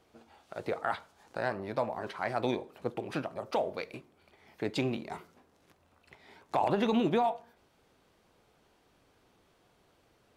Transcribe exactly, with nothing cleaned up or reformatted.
呃点儿啊，大家你就到网上查一下都有。这个董事长叫赵伟，这个经理啊，搞的这个目标